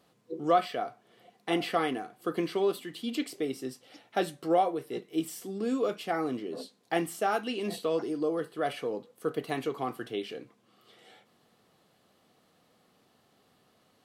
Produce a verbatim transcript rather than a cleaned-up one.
Russia, and China for control of strategic spaces has brought with it a slew of challenges and sadly installed a lower threshold for potential confrontation.